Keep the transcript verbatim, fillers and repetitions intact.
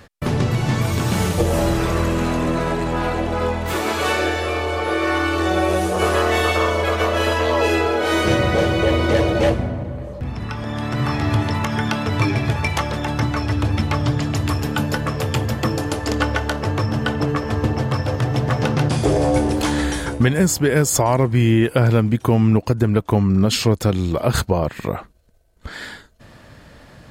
من إس بي إس عربي أهلا بكم، نقدم لكم نشرة الأخبار.